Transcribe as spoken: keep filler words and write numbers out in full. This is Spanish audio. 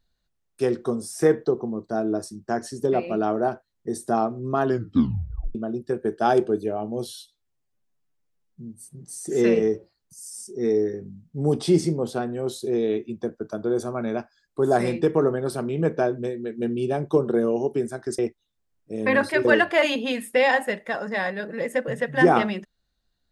que el concepto como tal, la sintaxis de la sí. palabra está mal, mal interpretada y pues llevamos eh, sí. eh, muchísimos años eh, interpretando de esa manera, pues la sí. gente, por lo menos a mí, me, me, me, me miran con reojo, piensan que se... Eh, Pero no ¿qué sé, fue lo que dijiste acerca, o sea, lo, ese, ese planteamiento?